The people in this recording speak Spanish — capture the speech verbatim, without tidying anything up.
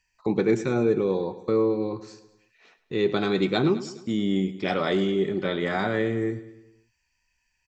competencia de los Juegos eh, Panamericanos y claro, ahí en realidad es